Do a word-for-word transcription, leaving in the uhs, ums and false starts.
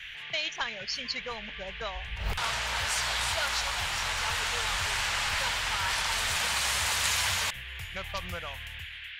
非常有兴趣跟我们合作。啊，我们是需要说很多交易对网络更华。No problem at all.